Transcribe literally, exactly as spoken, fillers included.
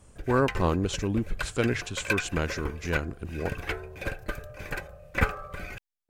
Whereupon Mister Lupex finished his first measure of gin and water.